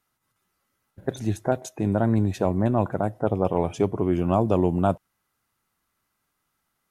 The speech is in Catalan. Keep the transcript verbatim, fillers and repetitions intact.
Aquests llistats tindran inicialment el caràcter de relació provisional d'alumnat.